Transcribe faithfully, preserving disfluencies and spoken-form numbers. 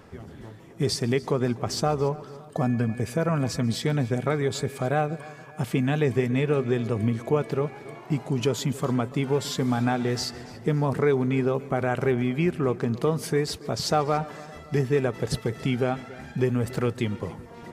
Es el eco del pasado cuando empezaron las emisiones de Radio Sefarad a finales de enero del dos mil cuatro y cuyos informativos semanales hemos reunido para revivir lo que entonces pasaba desde la perspectiva de nuestro tiempo.